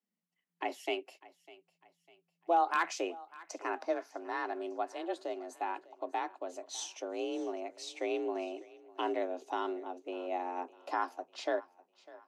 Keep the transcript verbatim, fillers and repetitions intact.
I think, I think, I think. Well, actually, to kind of pivot from that, I mean, what's interesting is that Quebec was extremely, extremely under the thumb of the uh, Catholic Church